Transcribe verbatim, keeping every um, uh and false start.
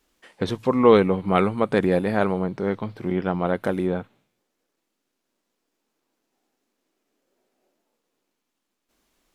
Eso es por lo de los malos materiales al momento de construir, la mala calidad.